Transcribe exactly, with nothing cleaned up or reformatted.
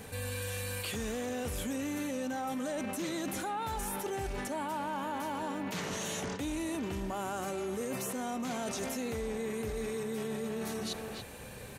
Catherine amledit hasretam Im my lips am agitated